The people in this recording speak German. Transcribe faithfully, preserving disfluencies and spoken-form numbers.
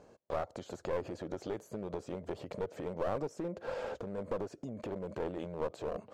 praktisch das gleiche ist wie das letzte, nur dass irgendwelche Knöpfe irgendwo anders sind, dann nennt man das inkrementelle Innovation.